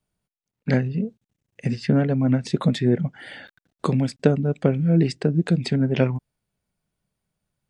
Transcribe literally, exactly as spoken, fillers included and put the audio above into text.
La edición alemana se consideró como estándar para la lista de canciones del álbum.